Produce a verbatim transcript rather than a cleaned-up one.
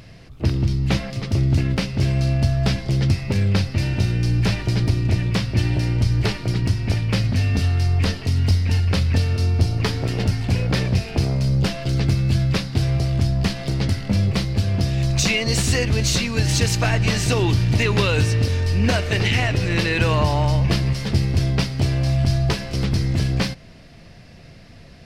Jenny said when she was just five years old, there was nothing happening at all.